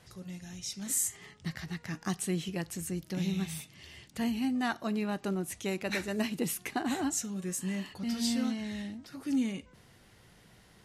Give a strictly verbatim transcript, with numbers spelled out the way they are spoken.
お願いします。なかなか暑い日が続いております、えー、大変なお庭との付き合い方じゃないですかそうですね、今年は、えー、特に